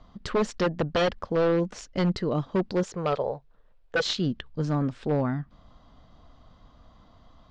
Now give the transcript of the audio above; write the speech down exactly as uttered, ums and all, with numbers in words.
twisted the bedclothes into a hopeless muddle. The sheet was on the floor.